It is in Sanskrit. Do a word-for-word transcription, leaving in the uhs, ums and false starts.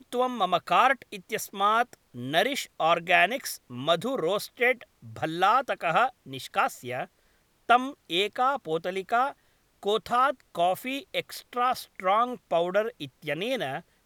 त्वं मम काार्ट् इत्यस्मात् नरिश् आर्गानिक्स् मधु रोस्टेड् भल्लातकः निष्कास्य तं एका पोतलिका कोथाद् कोफी एक्स्ट्रा स्ट्राङ्ग् पौडर् इत्यनेन